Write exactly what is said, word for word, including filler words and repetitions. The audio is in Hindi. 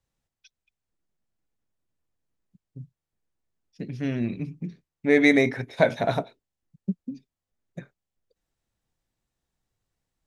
हम्म। मैं भी नहीं करता था।